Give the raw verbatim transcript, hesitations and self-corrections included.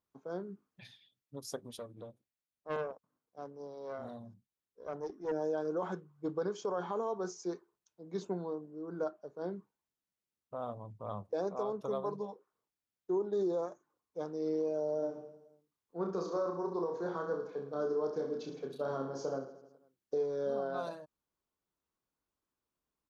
فاهم؟ نفسك ما شاء الله. آه، يعني آه. يعني يعني الواحد بيبقى نِفْسه رايحة لها بس الجسم م بيقول لأ، فاهم؟ فاهمك، فاهمك. يعني أنت آه، أنت ممكن لو أنت برضه تقول لي يعني وأنت صغير برضه لو في حاجة بتحبها دلوقتي ما بقيتش تحبها مثلًا آآ والله